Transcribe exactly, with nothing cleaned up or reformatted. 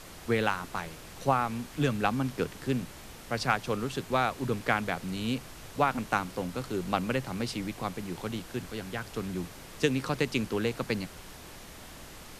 เวลาไปความเหลื่อมล้ำมันเกิดขึ้นประชาชนรู้สึกว่าอุดมการณ์แบบนี้ว่ากันตามตรงก็คือมันไม่ได้ทำให้ชีวิตความเป็นอยู่เขาดีขึ้นเขายังยากจนอยู่ซึ่งนี่ข้อเท็จจริงตัวเลขก็เป็นอย่าง